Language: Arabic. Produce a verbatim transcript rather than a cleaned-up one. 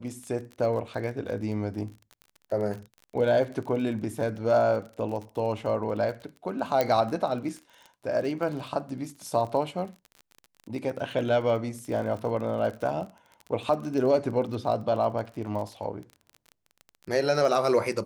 بيس ستة والحاجات القديمة دي، تمام. ولعبت كل البيسات بقى تلتاشر، ولعبت كل حاجة، عديت على البيس تقريبا لحد بيس تسعتاشر. دي كانت آخر لعبة بيس يعني يعتبر أنا لعبتها، ولحد دلوقتي برضو ساعات بلعبها كتير مع أصحابي. ما هي اللي انا بلعبها الوحيده